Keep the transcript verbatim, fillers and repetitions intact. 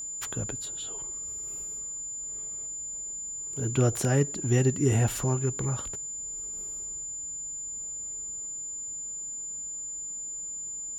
Aufgabe zu suchen. Wenn ihr dort seid, werdet ihr hervorgebracht.